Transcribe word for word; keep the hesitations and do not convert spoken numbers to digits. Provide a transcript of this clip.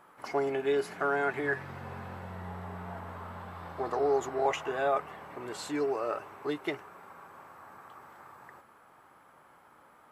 clean it is around here where the oil's washed it out from the seal uh, leaking.